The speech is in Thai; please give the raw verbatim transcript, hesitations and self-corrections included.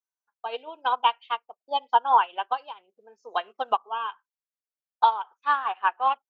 วัยรุ่นเนาะ backpack กับเพื่อนเสียหน่อย แล้วก็อีกอย่างหนึ่งคือมันสวย มีคนบอกว่า เอ่อ ใช่ค่ะ ก็